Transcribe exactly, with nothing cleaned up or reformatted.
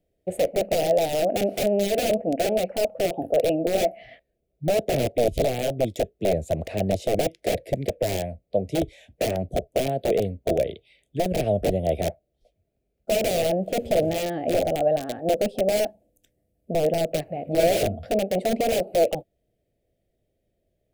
เสร็จเรียบร้อยแล้วอันนี้รวมถึงเรื่องในครอบครัวของตัวเองด้วยเมื่อปลายปีที่แล้วมีจุดเปลี่ยนสำคัญในชีวิตเกิดขึ้นกับปรางตรงที่ปรางพบว่าตัวเองป่วยเรื่องราวมันเป็นยังไงครับก็ร้อนที่ผิวหน้าอยู่ตลอดเวลาหนูก็คิดว่าเดี๋ยวเราตากแดดเยอะคือมันเป็นช่วงที่เราไปออก